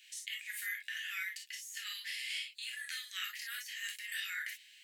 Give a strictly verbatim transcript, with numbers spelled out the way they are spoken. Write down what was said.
introvert at heart, so even though lockdowns have been hard,